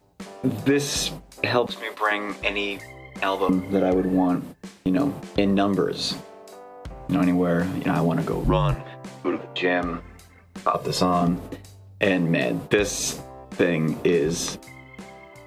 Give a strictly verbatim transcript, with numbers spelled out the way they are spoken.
This helps me bring any album that I would want, you know, in numbers. You know, anywhere, you know, I want to go run, go to the gym, pop this on, and man, this thing is